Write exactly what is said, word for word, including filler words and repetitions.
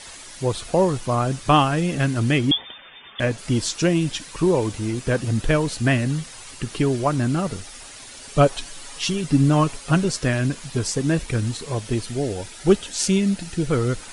was horrified by and amazed at the strange cruelty that impels men to kill one another. But she did not understand the significance of this war, which seemed to her